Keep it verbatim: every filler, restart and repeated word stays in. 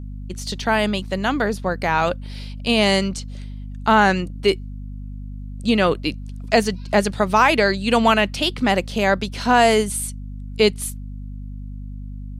It's to try and make the numbers work out. And, um, the, you know, it, as a, as a provider, you don't want to take Medicare because it's